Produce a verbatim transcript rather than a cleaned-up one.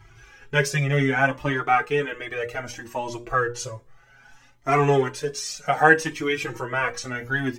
next thing you know, you add a player back in, and maybe that chemistry falls apart. So I don't know. It's it's a hard situation for Max, and I agree with